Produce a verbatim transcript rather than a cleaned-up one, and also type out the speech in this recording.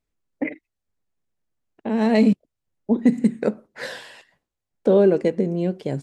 Ay, bueno, todo lo que he tenido que